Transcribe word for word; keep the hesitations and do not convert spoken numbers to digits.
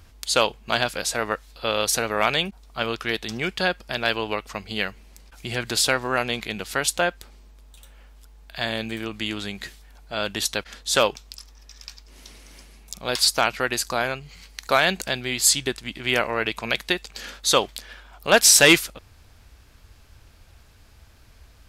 So I have a server, uh, server running. I will create a new tab and I will work from here. We have the server running in the first tab, and we will be using uh, this tab. So let's start Redis client, client and we see that we, we are already connected. So let's save